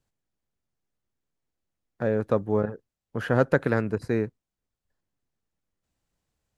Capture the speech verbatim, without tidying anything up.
ايوه طب و... وشهادتك الهندسية؟